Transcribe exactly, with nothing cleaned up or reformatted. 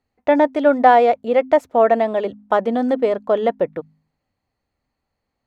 പട്ടണത്തിലുണ്ടായ ഇരട്ട സ്ഫോടനങ്ങളിൽ പതിനൊന്ന് പേർ കൊല്ലപ്പെട്ടു.